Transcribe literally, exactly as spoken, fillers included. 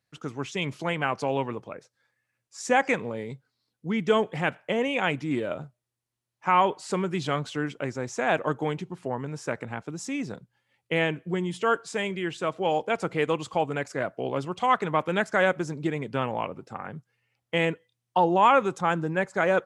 because we're seeing flameouts all over the place. Secondly, we don't have any idea how some of these youngsters, as I said, are going to perform in the second half of the season. And when you start saying to yourself, well, that's okay, they'll just call the next guy up. Well, as we're talking about, the next guy up isn't getting it done a lot of the time. And a lot of the time, the next guy up